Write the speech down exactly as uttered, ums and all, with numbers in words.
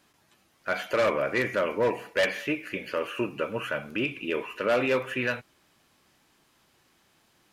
Es troba des del Golf Pèrsic fins al sud de Moçambic i Austràlia Occidental.